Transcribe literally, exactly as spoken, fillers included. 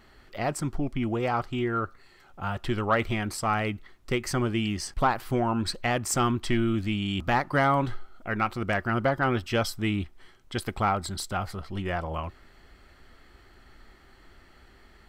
Add some Poolpie way out here uh, to the right hand side. Take some of these platforms, add some to the background, or not to the background. The background is just the just the clouds and stuff, so let's leave that alone.